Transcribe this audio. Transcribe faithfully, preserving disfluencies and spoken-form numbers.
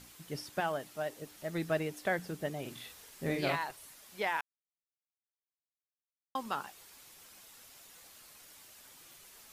you spell it, but it, everybody, it starts with an H. There you yes. go. Yes. Yeah. So much.